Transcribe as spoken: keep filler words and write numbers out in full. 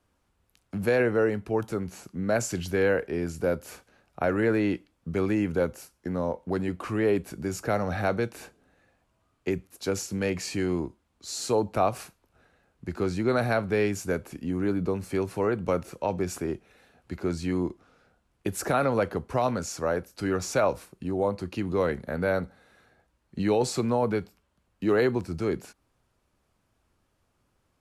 very, very important message there is that I really believe that, you know, when you create this kind of habit, it just makes you so tough, because you're gonna have days that you really don't feel for it, but obviously because you it's kind of like a promise, right, to yourself. You want to keep going, and then you also know that you're able to do it.